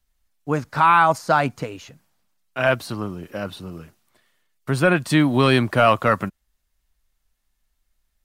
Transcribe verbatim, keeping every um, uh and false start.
with Kyle Citation. Absolutely, absolutely. Presented to William Kyle Carpenter.